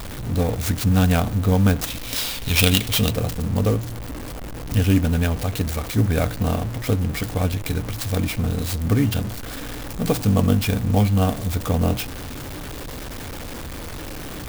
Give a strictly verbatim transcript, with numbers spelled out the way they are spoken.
do wyginania geometrii. Jeżeli, usunę teraz ten model, jeżeli będę miał takie dwa cube'y, jak na poprzednim przykładzie, kiedy pracowaliśmy z bridge'em, no to w tym momencie można wykonać